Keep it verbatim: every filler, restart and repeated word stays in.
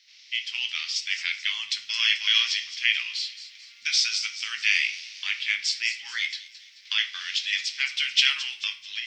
He told us they had gone to buy viazi potatoes. This is the third day. I can't sleep or eat. I urge the Inspector General of Police